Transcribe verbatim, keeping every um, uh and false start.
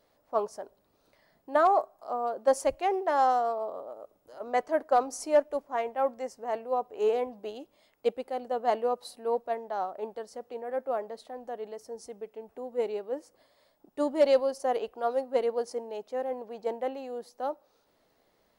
function. Now, uh, the second uh, method comes here to find out this value of A and B, typically the value of slope and uh, intercept, in order to understand the relationship between two variables. Two variables are economic variables in nature, and we generally use the